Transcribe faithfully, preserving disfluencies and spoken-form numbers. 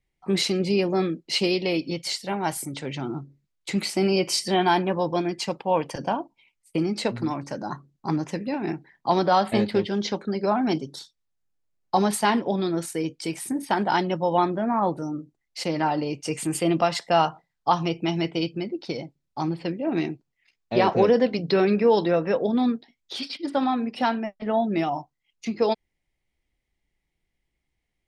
altmışıncı yılın şeyiyle yetiştiremezsin çocuğunu. Çünkü seni yetiştiren anne babanın çapı ortada, senin Hı çapın hı. ortada. Anlatabiliyor muyum? Ama daha senin Evet, evet. çocuğun çapını görmedik. Ama sen onu nasıl eğiteceksin? Sen de anne babandan aldığın şeylerle eğiteceksin. Seni başka Ahmet Mehmet eğitmedi ki. Anlatabiliyor muyum? Ya Evet, evet. orada bir döngü oluyor ve onun hiçbir zaman mükemmel olmuyor. Çünkü